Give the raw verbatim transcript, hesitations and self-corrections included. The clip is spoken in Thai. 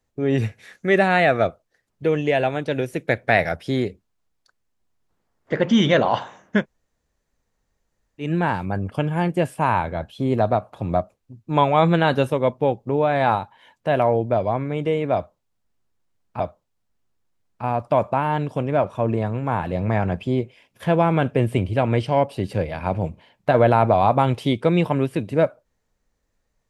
เฮ้ยไม่ได้อ่ะแบบโดนเลียแล้วมันจะรู้สึกแปลกๆอ่ะพี่จักรจี้อย่างเงี้ยเหรอลิ้นหมามันค่อนข้างจะสากอ่ะพี่แล้วแบบผมแบบมองว่ามันอาจจะสกปรกด้วยอ่ะแต่เราแบบว่าไม่ได้แบบแบบอ่าต่อต้านคนที่แบบเขาเลี้ยงหมาเลี้ยงแมวนะพี่แค่ว่ามันเป็นสิ่งที่เราไม่ชอบเฉยๆอะครับผมแต่เวลาแบบว่าบางทีก็มีความรู้สึกที่แบบ